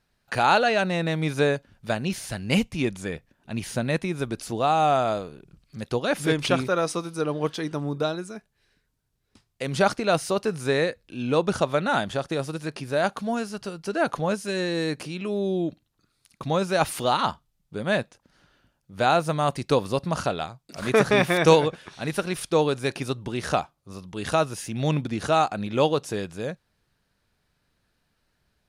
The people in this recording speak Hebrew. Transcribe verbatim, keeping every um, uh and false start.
הקהל היה נהנה מזה, ואני סניתי את זה. אני סניתי את זה בצורה מטורפת. והמשכת כי... לעשות את זה למרות שהיית מודע לזה? המשכתי לעשות את זה לא בכוונה, המשכתי לעשות את זה כי זה היה כמו איזה, אתה יודע, כמו איזה, כאילו, כמו איזה הפרעה, באמת. ואז אמרתי, טוב, זאת מחלה, אני צריך לפתור, אני צריך לפתור את זה כי זאת בריחה. זאת בריחה, זה סימון בדיחה, אני לא רוצה את זה.